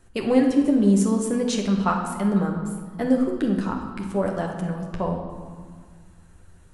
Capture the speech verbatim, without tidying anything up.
It went through the measles and the chicken pox and the mumps and the whooping cough before it left the North Pole.